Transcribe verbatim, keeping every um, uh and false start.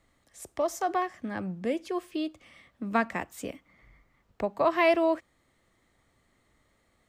sposobach na byciu fit w wakacje. Pokochaj ruch.